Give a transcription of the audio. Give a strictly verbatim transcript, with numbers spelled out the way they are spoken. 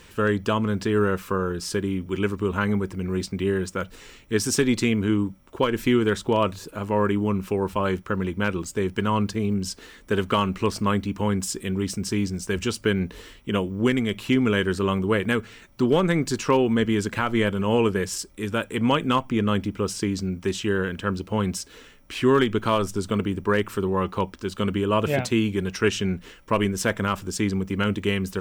very dominant era for City, with Liverpool hanging with them in recent years, that it's the City team who, quite a few of their squad have already won four or five Premier League medals. They've been on teams that have gone plus ninety points in recent seasons. They've just been, you know, winning accumulators along the way. Now, the one thing to throw maybe as a caveat in all of this is that it might not be a ninety plus season this year in terms of points, purely because there's going to be the break for the World Cup. There's going to be a lot of yeah. fatigue and attrition probably in the second half of the season with the amount of games they're